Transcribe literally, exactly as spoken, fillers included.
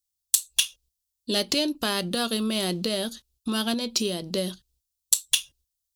Latin pa adoki me adek mwakne tye adek.